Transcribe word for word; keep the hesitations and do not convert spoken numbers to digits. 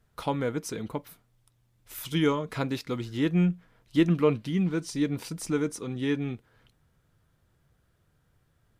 kaum mehr Witze im Kopf. Früher kannte ich, glaube ich, jeden, jeden Blondinenwitz, jeden Fritzlewitz und jeden